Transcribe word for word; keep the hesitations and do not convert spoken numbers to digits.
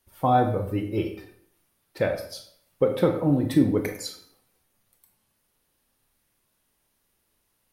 five of the eight tests, but took only two wickets.